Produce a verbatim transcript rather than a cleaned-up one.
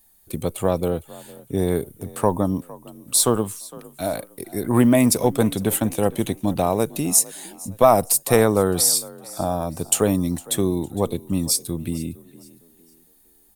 but rather uh, the program sort of uh, remains open to different therapeutic modalities, but tailors uh, the training to what it means to be